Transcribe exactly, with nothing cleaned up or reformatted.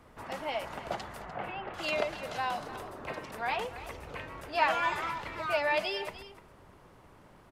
Okay. I think here is about right? Yeah. yeah. Okay, ready?